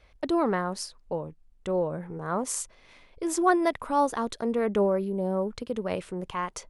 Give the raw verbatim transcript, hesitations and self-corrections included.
A dormouse, or dormouse, is one that crawls out under a door, you know, to get away from the cat.